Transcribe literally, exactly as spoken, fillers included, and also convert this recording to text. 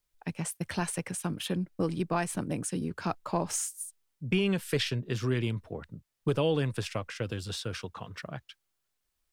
I guess, the classic assumption, will you buy something so you cut costs? Being efficient is really important. With all infrastructure, there's a social contract.